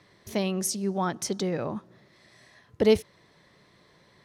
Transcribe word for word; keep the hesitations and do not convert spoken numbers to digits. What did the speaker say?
things you want to do. But if